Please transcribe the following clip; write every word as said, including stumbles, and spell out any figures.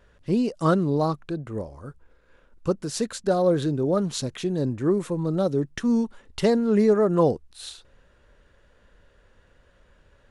He unlocked a drawer, put the six dollars into one section, and drew from another two ten-lira notes.